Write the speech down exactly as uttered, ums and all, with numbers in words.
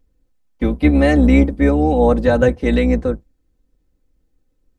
क्योंकि मैं लीड पे हूँ, और ज्यादा खेलेंगे तो